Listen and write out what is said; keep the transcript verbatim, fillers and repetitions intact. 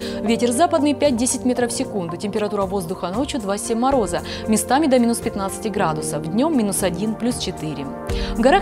Ветер западный пять-десять метров в секунду. Температура воздуха ночью два-семь мороза. Местами до минус пятнадцати градусов. Днем минус один, плюс четыре. В горах